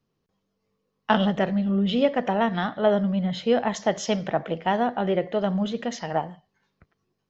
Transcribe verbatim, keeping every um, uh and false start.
En la terminologia catalana, la denominació ha estat sempre aplicada al director de música sagrada.